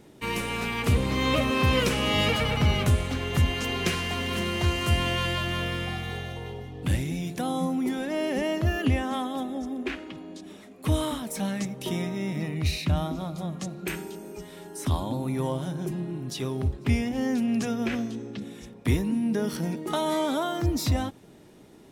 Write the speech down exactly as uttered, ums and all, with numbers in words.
每当月亮挂在天上，草原就变得变得很安详。